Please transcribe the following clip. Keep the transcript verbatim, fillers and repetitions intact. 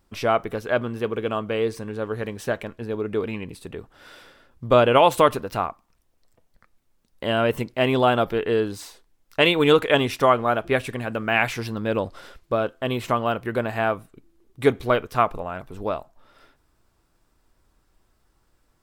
shot because Edmonds is able to get on base, and who's ever hitting second is able to do what he needs to do. But it all starts at the top. And I think any lineup is, any when you look at any strong lineup, yes, you're going to have the mashers in the middle, but any strong lineup, you're going to have good play at the top of the lineup as well.